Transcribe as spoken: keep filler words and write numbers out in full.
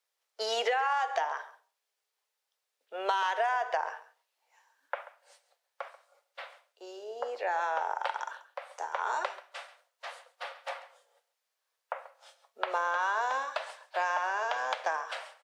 일하다, 말하다, 일하다, 말하다.